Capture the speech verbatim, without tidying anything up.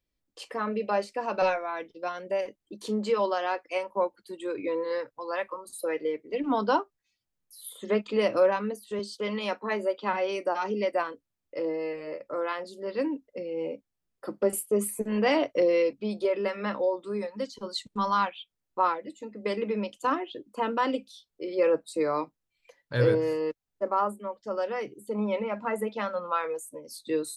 çıkan bir başka haber vardı. Ben de ikinci olarak en korkutucu yönü olarak onu söyleyebilirim. O da sürekli öğrenme süreçlerine yapay zekayı dahil eden e, öğrencilerin e, kapasitesinde e, bir gerileme olduğu yönünde çalışmalar vardı. Çünkü belli bir miktar tembellik yaratıyor. Evet. E, işte bazı noktalara senin yerine yapay zekanın varmasını istiyorsun.